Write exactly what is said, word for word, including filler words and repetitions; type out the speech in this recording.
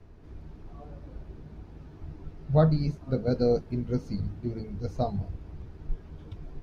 What is the weather in Recife during the summer?